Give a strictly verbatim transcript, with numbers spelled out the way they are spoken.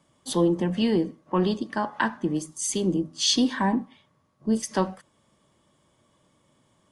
also interviewed political activist Cindy Sheehan Wigstock.